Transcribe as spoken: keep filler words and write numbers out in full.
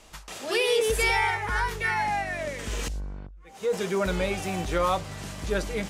We share hunger! The kids are doing an amazing job. Just